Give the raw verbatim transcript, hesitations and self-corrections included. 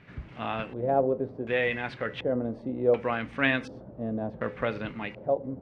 Uh, we have with us today NASCAR Chairman and C E O Brian France and NASCAR President Mike Helton.